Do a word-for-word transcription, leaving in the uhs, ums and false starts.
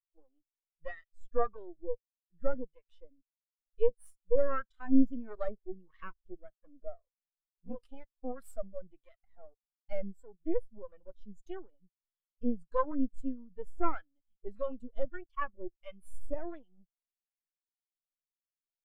that struggle with drug addiction, it's there are times in your life when you have to let them go. You can't force someone to get help. And so this woman, what she's doing, is going to the Sun, is going to every tablet and selling